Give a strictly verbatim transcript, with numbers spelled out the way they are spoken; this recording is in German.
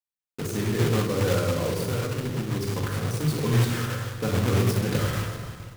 Das sehen wir immer bei der Auswertung unseres Podcasts und dann haben wir uns gedacht,